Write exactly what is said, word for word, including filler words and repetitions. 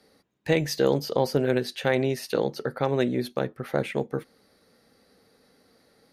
Peg stilts, also known as Chinese stilts, are commonly used by professional performers.